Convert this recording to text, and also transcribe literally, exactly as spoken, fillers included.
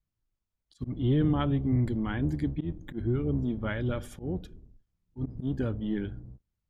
Zum ehemaligen Gemeindegebiet gehören die Weiler Voth und Niederwil.